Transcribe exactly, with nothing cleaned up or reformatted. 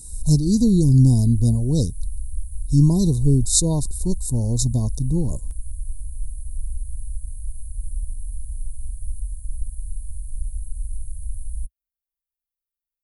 Had either young man been awake, he might have heard soft footfalls about the door.